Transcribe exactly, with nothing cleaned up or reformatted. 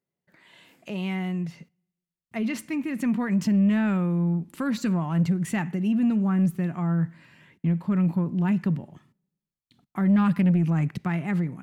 And I just think that it's important to know, first of all, and to accept that even the ones that are, you know, quote unquote, likable are not going to be liked by everyone.